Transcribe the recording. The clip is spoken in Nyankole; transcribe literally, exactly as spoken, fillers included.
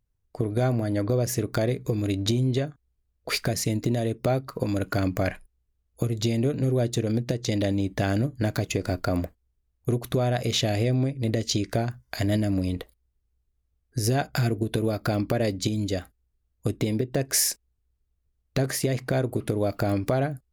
kuruga aha mwanya gw'abasirukare omuri Jinja kuhika Centenary Park omuri Kampala. Orugyendo n'orwa kilomita kyenda n'itaano n'akacweka kamwe rukutwara eshaaha emwe n'edakiika ana na mwenda. Za aha ruguuto rwa Kampala Jinja otembe takisi. Takisi yahika aha ruguuto rwa Kampala